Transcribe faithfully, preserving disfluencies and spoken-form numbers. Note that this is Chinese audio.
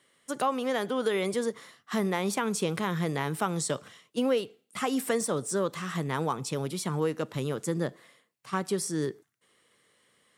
高敏感度的人就是很难向前看，很难放手，因为他一分手之后他很难往前。我就想我有一个朋友真的他就是